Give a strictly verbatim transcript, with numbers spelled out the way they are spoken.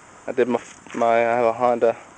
I did my, my I have a Honda